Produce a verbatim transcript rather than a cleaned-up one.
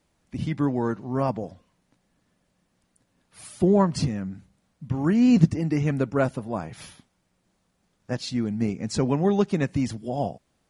the Hebrew word rubble, formed him, breathed into him the breath of life. That's you and me. And so when we're looking at these walls,